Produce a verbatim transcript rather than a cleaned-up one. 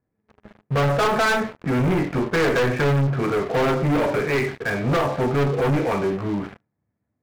But sometimes you need to pay attention to the quality of the eggs and not focus only on the goose.